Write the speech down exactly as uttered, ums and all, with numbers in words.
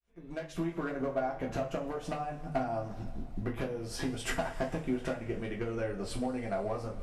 Next week we're going to go back and touch on verse nine um, because he was trying. I think he was trying to get me to go there this morning, and I wasn't